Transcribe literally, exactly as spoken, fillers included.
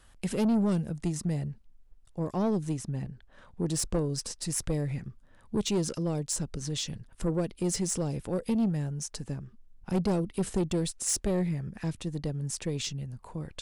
If any one of these men, or all of these men, were disposed to spare him, which is a large supposition, for what is his life or any man's to them, I doubt if they durst spare him after the demonstration in the court.